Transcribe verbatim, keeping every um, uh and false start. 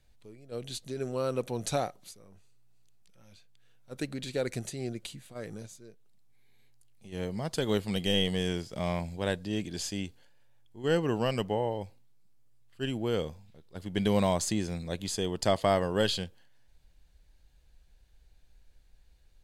but you know, just didn't wind up on top. So I, I think we just got to continue to keep fighting. That's it. Yeah, my takeaway from the game is um, what I did get to see. We were able to run the ball pretty well, like, like we've been doing all season. Like you said, we're top five in rushing.